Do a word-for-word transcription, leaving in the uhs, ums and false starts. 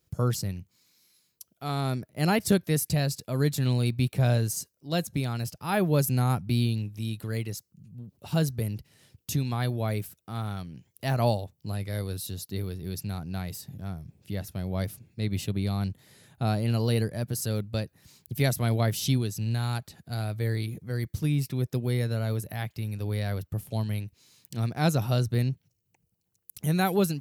person. Um, and I took this test originally because, let's be honest, I was not being the greatest husband to my wife um, at all. Like, I was just, it was it was not nice. Um, if you ask my wife, maybe she'll be on uh, in a later episode, but if you ask my wife, she was not uh, very, very pleased with the way that I was acting, the way I was performing um, as a husband. And that wasn't